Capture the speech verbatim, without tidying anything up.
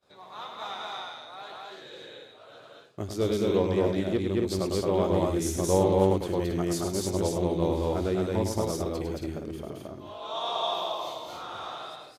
محضر نورانیه مصطفی علیه السلام فاطمه معصومه سلام الله علیها صلواتی بفرمایید.